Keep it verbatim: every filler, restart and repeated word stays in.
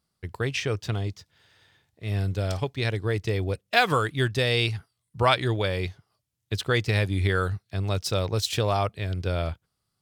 A great show tonight, and I uh, hope you had a great day. Whatever your day brought your way, it's great to have you here, and let's uh, let's chill out and uh,